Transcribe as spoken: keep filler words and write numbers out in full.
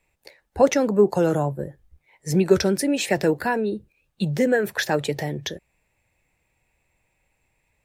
Pociąg był kolorowy, z migoczącymi światełkami i dymem w kształcie tęczy.